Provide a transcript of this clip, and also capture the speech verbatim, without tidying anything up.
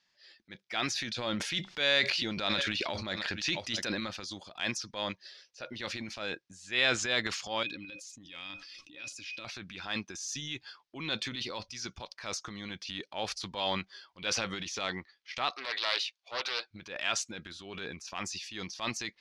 mit ganz viel tollem Feedback, hier und da natürlich auch mal Kritik, die ich dann immer versuche einzubauen. Es hat mich auf jeden Fall sehr, sehr gefreut im letzten Jahr, die erste Staffel Behind the Sea und natürlich auch diese Podcast-Community aufzubauen. Und deshalb würde ich sagen, starten wir gleich heute mit der ersten Episode in zwanzig vierundzwanzig.